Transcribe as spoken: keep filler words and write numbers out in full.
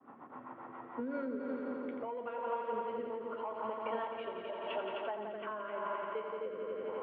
Mm, all about some physical cosmic connections that transcend time, distance,